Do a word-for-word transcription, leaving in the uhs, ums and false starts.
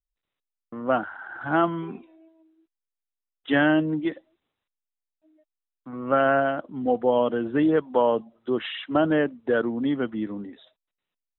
و هم جنگ و مبارزه با دشمن درونی و بیرونی است.